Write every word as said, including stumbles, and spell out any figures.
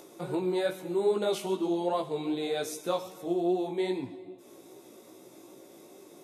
هم يثنون صدورهم ليستخفوا منه